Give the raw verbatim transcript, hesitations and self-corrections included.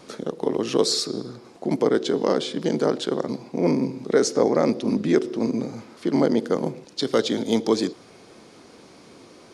Acolo jos cumpără ceva și vinde altceva. Nu? Un restaurant, un birt, un firmă mică, nu? Ce face impozit?